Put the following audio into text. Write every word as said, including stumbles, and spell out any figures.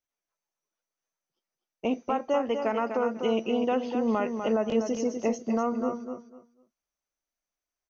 Es parte del decanato de Indoor-Finnmark en la diócesis de Nord-Norge.